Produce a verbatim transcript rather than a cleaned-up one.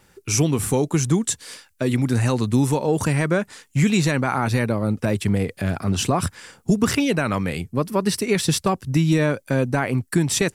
zonder focus doet. Uh, je moet een helder doel voor ogen hebben. Jullie zijn bij A S R daar een tijdje mee uh, aan de slag. Hoe begin je daar nou mee? Wat, wat is de eerste stap die je uh, daarin kunt zetten?